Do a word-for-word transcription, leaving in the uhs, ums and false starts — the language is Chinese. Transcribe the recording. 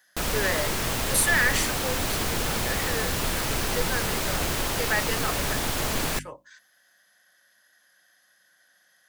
对，虽然是公平的，但是真的那个黑白颠倒的感觉很难受。